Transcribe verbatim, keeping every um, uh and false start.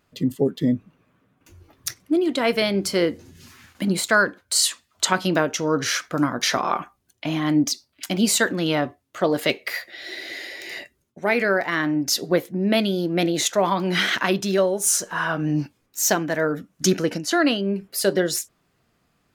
nineteen fourteen. And then you dive into and you start talking about George Bernard Shaw. And and he's certainly a prolific writer and with many, many strong ideals, um, some that are deeply concerning. So there's